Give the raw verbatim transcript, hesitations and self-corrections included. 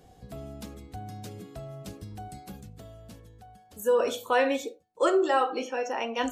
So, ich freue mich unglaublich, heute einen ganz